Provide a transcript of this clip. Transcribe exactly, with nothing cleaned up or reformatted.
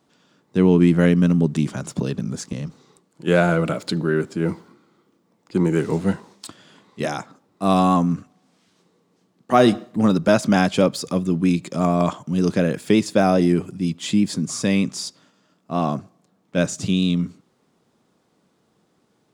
there will be very minimal defense played in this game. Yeah, I would have to agree with you. Give me the over. Yeah. Um, probably one of the best matchups of the week. Uh, when we look at it at face value, the Chiefs and Saints, um, best team